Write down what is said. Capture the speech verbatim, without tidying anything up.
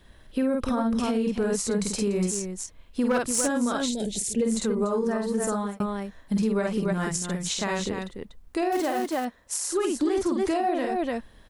Hereupon Kay burst into tears. He wept so much that a splinter rolled out of his eye, and he recognized her and shouted, "Gerda! Sweet little Gerda!